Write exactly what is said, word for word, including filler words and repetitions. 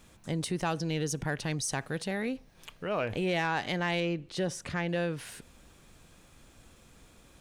in two thousand eight as a part-time secretary. Really? Yeah. And I just kind of